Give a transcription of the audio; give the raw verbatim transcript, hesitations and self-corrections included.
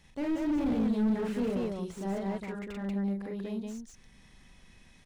"There's meaning in your field," he said, after returning their greetings.